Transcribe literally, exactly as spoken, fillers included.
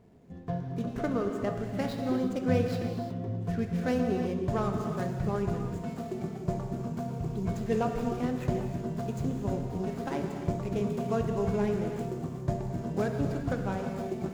It promotes their professional integration through training and grants for employment. In developing countries, it's involved in the fight against avoidable blindness, working to provide